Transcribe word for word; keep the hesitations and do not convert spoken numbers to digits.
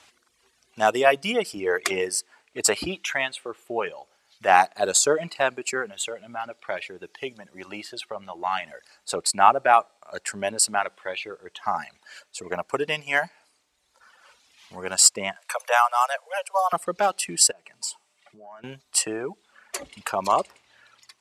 Now the idea here is it's a heat transfer foil that at a certain temperature and a certain amount of pressure, the pigment releases from the liner. So it's not about a tremendous amount of pressure or time. So we're going to put it in here. We're going to stand, come down on it. We're going to dwell on it for about two seconds. One, two, and come up.